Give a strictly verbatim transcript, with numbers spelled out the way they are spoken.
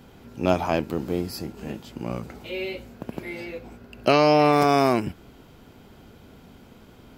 Not hyper basic pitch mode. Um.